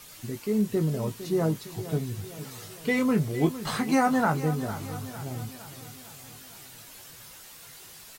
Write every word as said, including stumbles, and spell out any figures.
근데 게임 때문에 어찌할지 걱정입니다. 게임을 못하게 하면 안 됩니다.